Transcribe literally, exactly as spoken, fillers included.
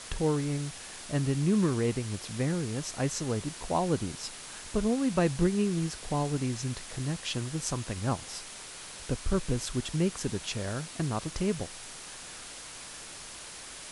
inventorying and enumerating its various isolated qualities, but only by bringing these qualities into connection with something else, the purpose which makes it a chair and not a table.